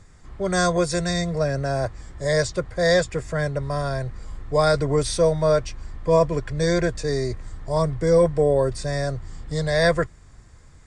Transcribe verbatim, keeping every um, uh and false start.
When I was in England, I asked a pastor friend of mine why there was so much public nudity on billboards and in advertising.